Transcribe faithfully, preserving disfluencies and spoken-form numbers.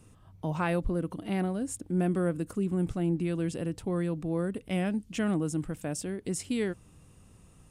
Ohio political analyst, member of the Cleveland Plain Dealer's editorial board, and journalism professor, is here